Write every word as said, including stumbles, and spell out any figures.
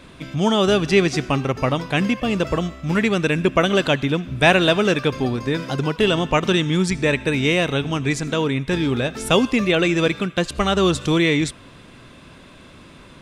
மூணாவதா விஜய் வச்சு பண்ற படம். கண்டிப்பா இந்த படம் முன்னாடி வந்த ரெண்டு படங்களை காட்டிலும் வேற லெவல்ல இருக்க போகுது. அது மட்டும் இல்லாம படத்துடைய music director A R Rahman ரீசெண்டா ஒரு இன்டர்வியூல சவுத் இந்தியாவில் இது வரைக்கும் டச் பண்ணாத ஒரு ஸ்டோரியை யூஸ்